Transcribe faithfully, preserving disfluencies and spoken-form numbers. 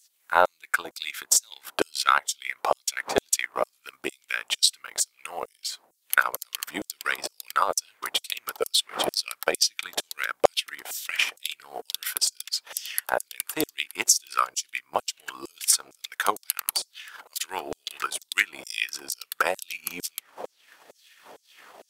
And the click leaf itself does actually impart activity rather than being there just to make some noise. Now, when I reviewed the Razer Ornata, which came with those switches, I basically tore out a battery of fresh anal orifices, and in theory, its design should be much more loathsome than the Cobham's. After all, all this really is is a barely even